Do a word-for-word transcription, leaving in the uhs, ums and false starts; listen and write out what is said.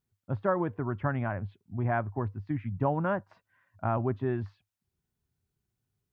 let's start with the returning items. We have, of course, the sushi donut, uh, which is